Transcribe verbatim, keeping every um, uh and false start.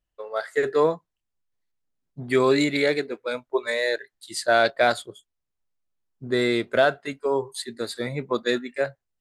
Más que todo, yo diría que te pueden poner quizá casos de prácticos, situaciones hipotéticas